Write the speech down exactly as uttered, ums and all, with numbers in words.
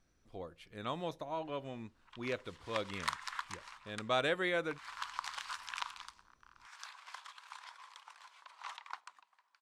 porch, and almost all of them we have to plug in. Yeah. And about every other